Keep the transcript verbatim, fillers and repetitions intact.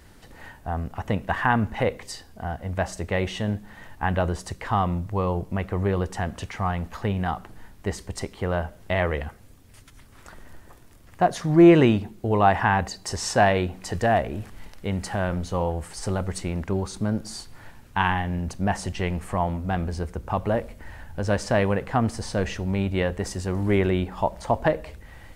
Um, I think the hand-picked uh, investigation and others to come will make a real attempt to try and clean up this particular area. That's really all I had to say today in terms of celebrity endorsements and messaging from members of the public. As I say, when it comes to social media, this is a really hot topic.